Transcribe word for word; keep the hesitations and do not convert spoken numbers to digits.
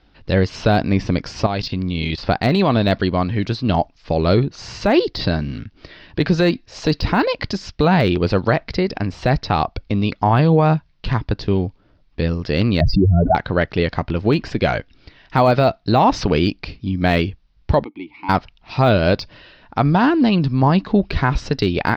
there is certainly some exciting news for anyone and everyone who does not follow Satan, because a satanic display was erected and set up in the Iowa Capitol building. Yes, you heard that correctly a couple of weeks ago. However, last week, you may probably have heard, a man named Michael Cassidy